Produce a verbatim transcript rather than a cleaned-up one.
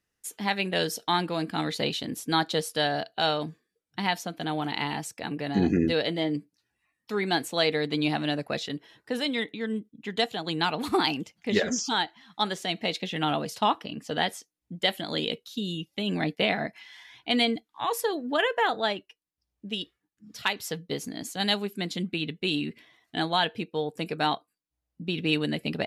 having those ongoing conversations, not just a, oh, I have something I want to ask, I'm going to mm-hmm. do it. And then three months later, then you have another question. Cause then you're, you're, you're definitely not aligned because yes. you're not on the same page because you're not always talking. So that's definitely a key thing right there. And then also, what about like the types of business? I know we've mentioned B two B, and a lot of people think about B two B when they think about